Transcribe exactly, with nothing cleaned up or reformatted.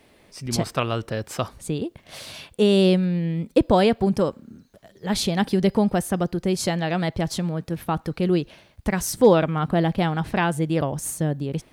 Si dimostra cioè, all'altezza. Sì. E, e poi appunto la scena chiude con questa battuta di Chandler. A me piace molto il fatto che lui trasforma quella che è una frase di Ross di